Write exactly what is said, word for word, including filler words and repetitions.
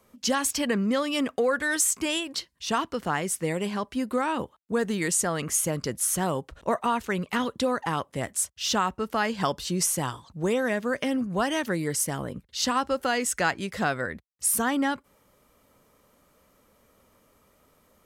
Just hit a million orders stage? Shopify's there to help you grow. Whether you're selling scented soap or offering outdoor outfits, Shopify helps you sell. Wherever and whatever you're selling, Shopify's got you covered. Sign up.